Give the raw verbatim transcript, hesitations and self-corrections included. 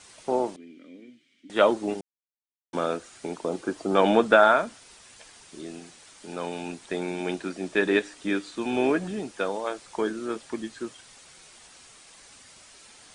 ouvindo de algumas. Enquanto isso não mudar, e não tem muitos interesses que isso mude, então as coisas, as políticas